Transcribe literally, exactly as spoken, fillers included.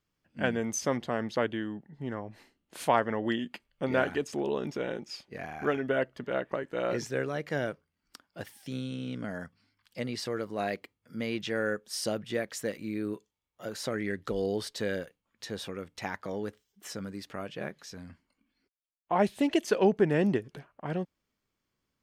Mm. And then sometimes I do, you know, five in a week, and yeah. that gets a little intense. Yeah. Running back to back like that. Is there like a a theme or any sort of like major subjects that you uh, sort of your goals to to sort of tackle with some of these projects? And I think it's open-ended. I don't